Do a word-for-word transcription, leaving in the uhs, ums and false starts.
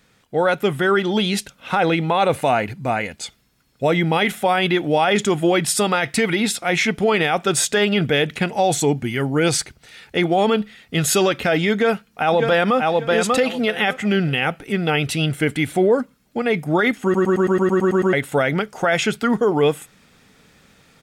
or at the very least, highly modified by it. While you might find it wise to avoid some activities, I should point out that staying in bed can also be a risk. A woman in Sylacauga, Alabama, Alabama is taking Alabama. an afternoon nap in nineteen fifty-four when a grapefruit fragment crashes through her roof